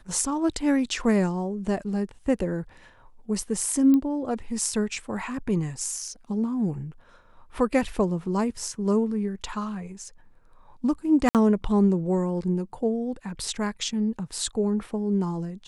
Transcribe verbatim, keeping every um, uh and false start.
The solitary trail that led thither was the symbol of his search for happiness, alone, forgetful of life's lowlier ties, looking down upon the world in the cold abstraction of scornful knowledge.